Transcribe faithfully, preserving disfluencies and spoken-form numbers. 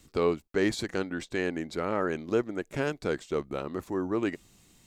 those basic understandings are and live in the context of them if we're really